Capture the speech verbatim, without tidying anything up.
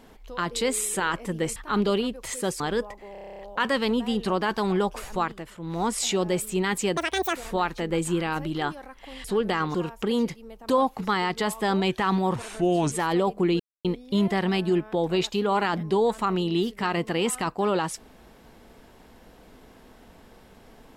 Acest sat de am dorit să arăt a devenit dintr-o dată un loc foarte frumos și o destinație de foarte dezirabilă. Sul de a mă surprind tocmai această metamorfoză a locului în intermediul poveștilor a două familii care trăiesc acolo la